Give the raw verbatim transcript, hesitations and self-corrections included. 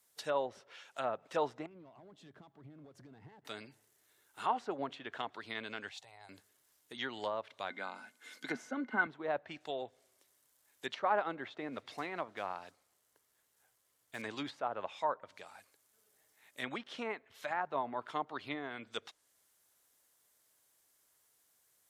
tells, uh, tells Daniel, I want you to comprehend what's going to happen. I also want you to comprehend and understand that you're loved by God. Because sometimes we have people that try to understand the plan of God and they lose sight of the heart of God. And we can't fathom or comprehend the